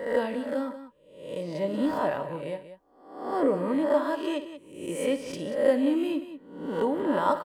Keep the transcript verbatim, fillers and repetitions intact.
گاڑی کا انجن ہی خراب ہو گیا اور انہوں نے کہا کہ اسے ٹھیک کرنے میں دو لاکھ